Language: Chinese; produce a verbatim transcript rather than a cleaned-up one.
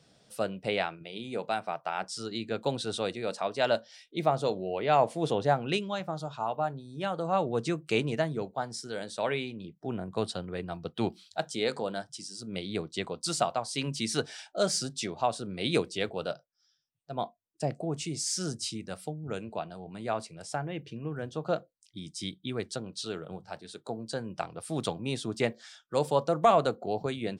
分配啊没有办法达至一个共识，所以就有吵架了。一方说我要副首相，另外一方说好吧，你要的话我就给你，但有官司的人 sorry 你不能够成为 number two。 那结果呢其实是没有结果，至少到星期四二十九号是没有结果的。那么在过去四期的疯人馆呢，我们邀请了三位评论人做客，以及一位政治人物，他就是公正党的副总秘书兼柔佛德堡的国会议员